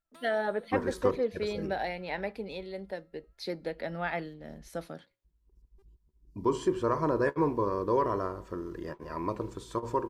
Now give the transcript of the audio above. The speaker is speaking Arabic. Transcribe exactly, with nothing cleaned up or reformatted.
انت بتحب والريستورت تسافر كده فين سريع. بقى؟ يعني اماكن ايه اللي انت بتشدك، انواع السفر؟ بصي بصراحة أنا دايما بدور على في ال... يعني عامة في السفر